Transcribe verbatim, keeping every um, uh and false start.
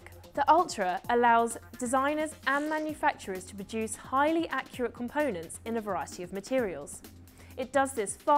The Ultra allows designers and manufacturers to produce highly accurate components in a variety of materials. It does this fast